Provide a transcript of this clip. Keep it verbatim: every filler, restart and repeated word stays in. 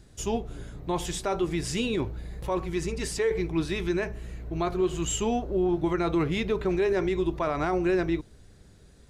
Sul, nosso estado vizinho, falo que vizinho de cerca, inclusive, né? O Mato Grosso do Sul, o governador Riedel, que é um grande amigo do Paraná, um grande amigo